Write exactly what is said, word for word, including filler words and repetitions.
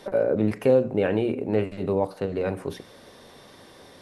بالكاد يعني نجد وقتا لأنفسنا.